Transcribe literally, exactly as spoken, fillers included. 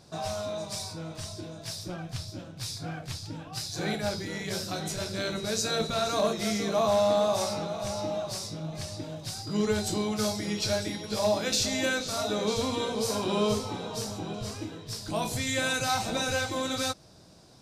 زینبی خط قرمز برای ایران، گورتونو میکنیم داعشی ملول، کافیه رهبرمون